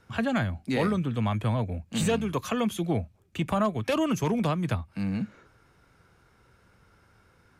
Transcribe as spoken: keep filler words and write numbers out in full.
하잖아요. 예. 언론들도 만평하고 기자들도 음. 칼럼 쓰고 비판하고 때로는 조롱도 합니다. 음.